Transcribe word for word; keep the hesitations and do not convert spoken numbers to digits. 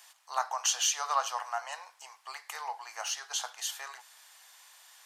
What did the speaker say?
La concessió de l'ajornament implica l'obligació de satisfer l'impagament.